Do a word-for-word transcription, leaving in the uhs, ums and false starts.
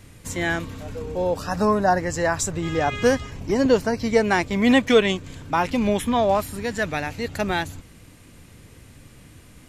ham o xadolarga yaxshi deyilyapti. Endi do'stlar kelgandan keyin minib ko'ring. Balki Mo'sin ovoz sizga balandlik qilmas.